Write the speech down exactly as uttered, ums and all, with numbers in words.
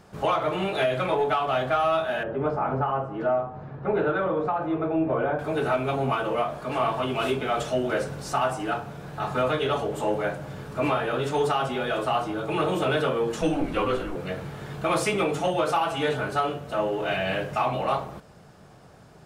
好啦，咁誒今日會教大家誒點樣散沙紙啦。咁其實咧，我哋沙紙有咩工具咧？咁其實喺五金鋪買到啦。咁啊可以買啲比較粗嘅沙紙啦。啊，佢有分幾多毫數嘅。咁啊有啲粗沙紙有幼沙紙啦。咁啊通常咧就用粗同幼都一齊用嘅。咁啊先用粗嘅沙紙咧，牆身就誒打磨啦。